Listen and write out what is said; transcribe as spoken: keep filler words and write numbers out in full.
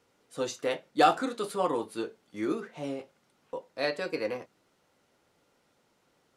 そしてヤクルトスワローズ雄平、えー、というわけでね